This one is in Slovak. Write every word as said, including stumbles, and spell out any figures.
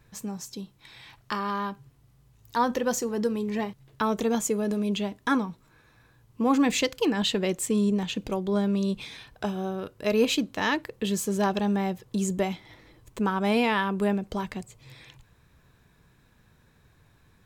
A, ale treba si uvedomiť, že, ale treba si uvedomiť, že áno, môžeme všetky naše veci, naše problémy uh, riešiť tak, že sa zavrieme v izbe v tmavej a budeme plakať.